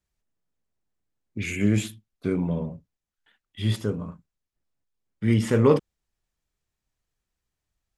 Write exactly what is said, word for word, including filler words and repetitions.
Justement, justement. Oui, c'est l'autre.